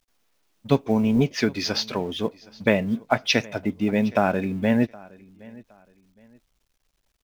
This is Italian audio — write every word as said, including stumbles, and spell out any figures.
Dopo un inizio disastroso, Ben accetta di diventare il manager